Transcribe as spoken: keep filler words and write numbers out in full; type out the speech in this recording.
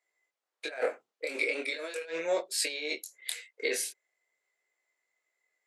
Claro, en, en kilómetros mismo sí es